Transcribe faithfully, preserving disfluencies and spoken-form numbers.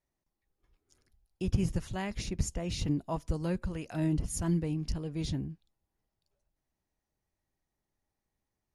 It is the flagship station of the locally owned Sunbeam Television.